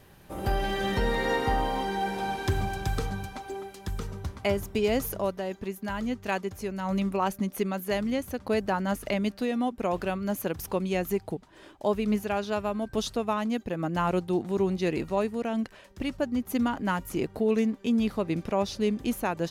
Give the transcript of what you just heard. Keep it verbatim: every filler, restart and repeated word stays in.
S B S odaje priznanje tradicionalnim vlasnicima zemlje sa koje danas emitujemo program na srpskom jeziku. Ovim izražavamo poštovanje prema narodu Vurundjeri Vojvurang, pripadnicima nacije Kulin i njihovim prošlim i sadašnjim